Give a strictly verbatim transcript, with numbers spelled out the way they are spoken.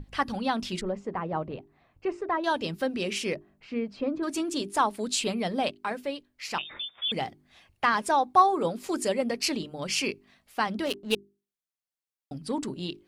他同样提出了四大要点。这四大要点分别是：使全球经济造福全人类，而非少数人；打造包容、负责任的治理模式；反对种族主义；